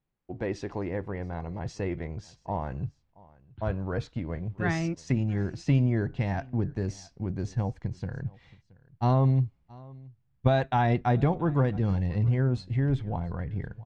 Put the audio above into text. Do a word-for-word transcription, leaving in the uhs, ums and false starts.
basically every amount of my savings on on rescuing this right. senior senior cat with this with this health concern. Um, but I I don't regret doing it, and here's here's why right here.